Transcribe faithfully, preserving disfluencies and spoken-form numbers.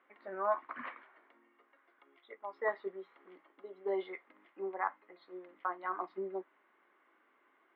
Exactement. J'ai pensé à celui-ci, dévisager. Donc voilà, il enfin, y a un insoumisant.